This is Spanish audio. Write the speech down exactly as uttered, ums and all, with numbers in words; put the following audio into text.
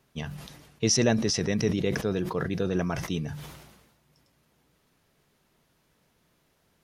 Es el antecedente directo del corrido de la Martina.